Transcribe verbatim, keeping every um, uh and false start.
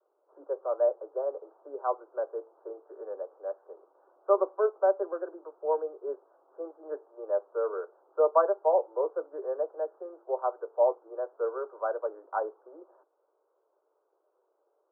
Keep us on that again and see how this method changed your internet connection. So the first method we're going to be performing is changing your D N S server. So by default, most of your internet connections will have a default D N S server provided by your I S P.